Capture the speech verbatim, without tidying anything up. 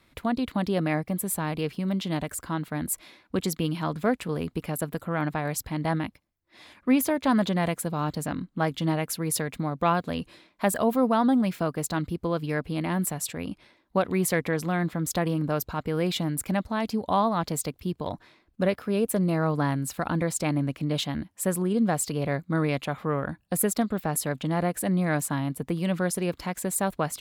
twenty twenty American Society of Human Genetics Conference, which is being held virtually because of the coronavirus pandemic. Research on the genetics of autism, like genetics research more broadly, has overwhelmingly focused on people of European ancestry. What researchers learn from studying those populations can apply to all autistic people, but it creates a narrow lens for understanding the condition, says lead investigator Maria Chahrour, assistant professor of genetics and neuroscience at the University of Texas Southwestern